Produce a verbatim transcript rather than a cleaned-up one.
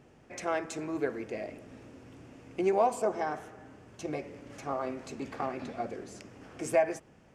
time to move every day. And you also have to make time to be kind to others, because that is